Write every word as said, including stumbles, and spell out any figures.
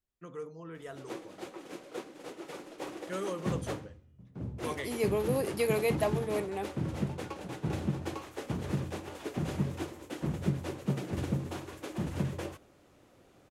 No, creo que me volvería loco. Creo que voy por la opción B. Okay. Y yo creo que, yo creo que estamos en una...